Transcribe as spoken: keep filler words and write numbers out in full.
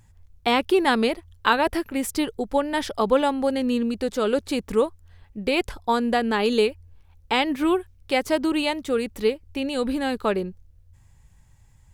একই নামের আগাথা ক্রিস্টির উপন্যাস অবলম্বনে নির্মিত চলচ্চিত্র ডেথ অন দ্য নাইলে অ্যান্ড্রুর ক্যাচাদুরিয়ান চরিত্রে তিনি অভিনয় করেন।